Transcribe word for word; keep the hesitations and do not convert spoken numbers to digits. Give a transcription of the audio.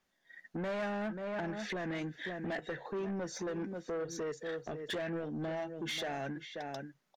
Mayer and Fleming met the Hui Muslim forces of General Ma Hushan.